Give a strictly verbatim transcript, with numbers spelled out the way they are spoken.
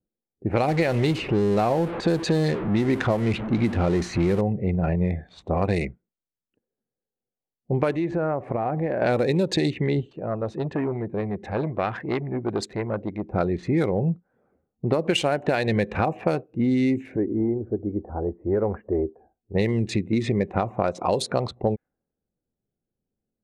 Die Frage an mich lautete, wie bekomme ich Digitalisierung in eine Story? Und bei dieser Frage erinnerte ich mich an das Interview mit René Tellenbach eben über das Thema Digitalisierung. Und dort beschreibt er eine Metapher, die für ihn für Digitalisierung steht. Nehmen Sie diese Metapher als Ausgangspunkt.